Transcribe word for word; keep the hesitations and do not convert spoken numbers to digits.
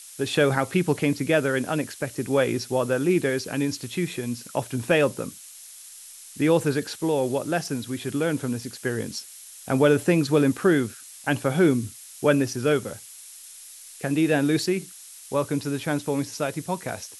that show how people came together in unexpected ways while their leaders and institutions often failed them. The authors explore what lessons we should learn from this experience and whether things will improve, and for whom, when this is over. Candida and Lucy, welcome to the Transforming Society podcast.